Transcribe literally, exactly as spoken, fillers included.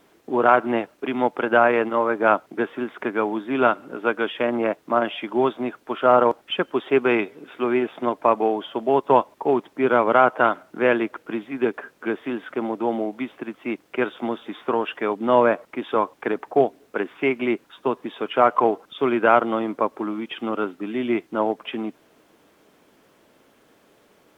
uradne primopredaje novega gasilskega vozila za gašenje manjših gozdnih požarov. Še posebej slovesno pa bo v soboto, ko odpira vrata velik prizidek gasilskemu domu v Bistrici, kjer smo si stroške obnove, ki so krepko presegli sto tisočakov, solidarno in pa polovično razdelili na občini